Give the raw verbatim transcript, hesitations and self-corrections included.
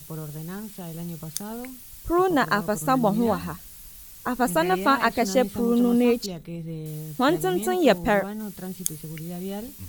por ordenanza el año pasado. Pruna afasa bonhua ha. Afasa fa akashe prunu ne. Wantan tun ya per.